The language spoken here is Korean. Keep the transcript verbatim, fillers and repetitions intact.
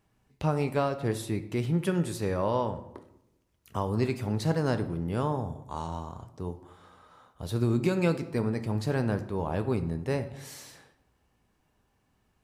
지팡이가 될 수 있게 힘 좀 주세요. 아, 오늘이 경찰의 날이군요. 아, 또 아, 저도 의경이었기 때문에 경찰의 날 또 알고 있는데